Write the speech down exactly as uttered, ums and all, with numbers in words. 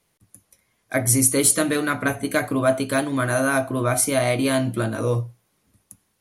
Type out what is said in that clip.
Existeix també una pràctica acrobàtica anomenada acrobàcia aèria en planador.